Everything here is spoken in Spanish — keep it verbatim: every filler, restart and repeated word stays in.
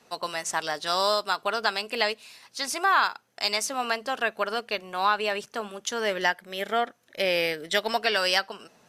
cómo comenzarla. Yo me acuerdo también que la vi. Yo encima, en ese momento recuerdo que no había visto mucho de Black Mirror. Eh, yo como que lo veía, com-